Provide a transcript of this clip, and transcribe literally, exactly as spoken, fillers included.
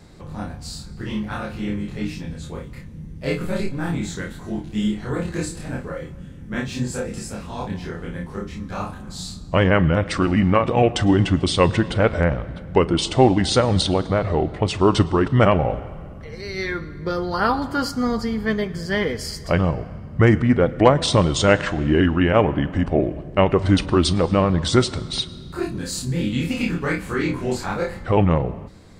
planets, bringing Anarchy and mutation in its wake. A prophetic manuscript called the Hereticus Tenebrae mentions that it is the harbinger of an encroaching darkness. I am naturally not all too into the subject at hand, but this totally sounds like that hopeless vertebrate Malal. Uh, Malal does not even exist. I know. Maybe that Black Sun is actually a reality people, out of his prison of non-existence. Goodness me, do you think he could break free and cause havoc? Hell no.